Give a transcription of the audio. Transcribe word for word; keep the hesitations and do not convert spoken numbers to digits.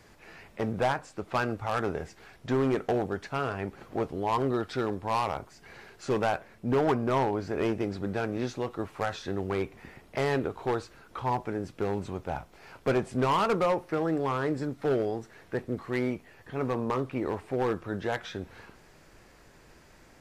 And that's the fun part of this, doing it over time with longer term products so that no one knows that anything's been done. You just look refreshed and awake, and of course confidence builds with that. But it's not about filling lines and folds that can create kind of a monkey or forward projection.